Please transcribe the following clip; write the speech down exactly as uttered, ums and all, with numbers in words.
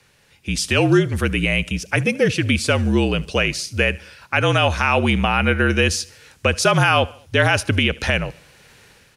He's still rooting for the Yankees. I think there should be some rule in place that I don't know how we monitor this, but somehow there has to be a penalty.